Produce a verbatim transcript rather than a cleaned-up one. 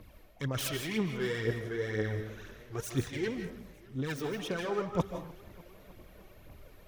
הם עשירים ומצליחים לאזורים שהיום הם פחות.